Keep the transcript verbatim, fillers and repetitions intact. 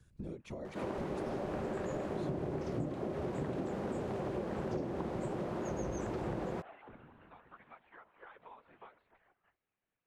No charge.